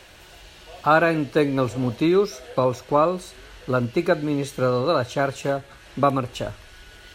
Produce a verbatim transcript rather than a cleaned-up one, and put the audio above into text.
Ara entenc els motius pels quals l'antic administrador de la xarxa va marxar.